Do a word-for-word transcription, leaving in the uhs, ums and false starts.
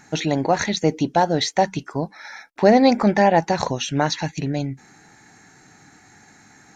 Los lenguajes de tipado estático pueden encontrar atajos más fácilmente.